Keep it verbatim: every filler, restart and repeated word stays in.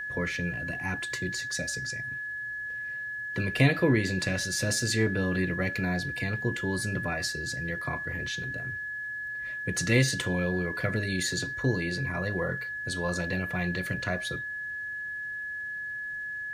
portion of the Aptitude Success Exam. The mechanical reason test assesses your ability to recognize mechanical tools and devices and your comprehension of them. With today's tutorial, we will cover the uses of pulleys and how they work, as well as identifying different types of